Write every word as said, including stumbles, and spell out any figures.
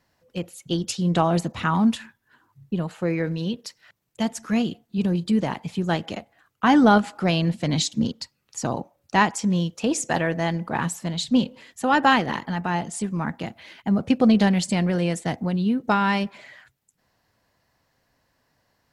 it's eighteen dollars a pound, you know, for your meat. That's great. You know, you do that if you like it. I love grain finished meat. So that to me tastes better than grass finished meat. So I buy that and I buy it at the supermarket. And what people need to understand really is that when you buy